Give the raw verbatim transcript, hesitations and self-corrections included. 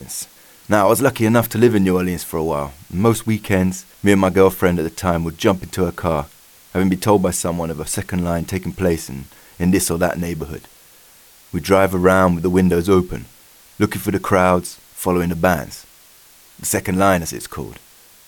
Now, I was lucky enough to live in New Orleans for a while. Most weekends, me and my girlfriend at the time would jump into her car, having been told by someone of a second line taking place in, in this or that neighborhood. We'd drive around with the windows open, looking for the crowds, following the bands. The second line, as it's called.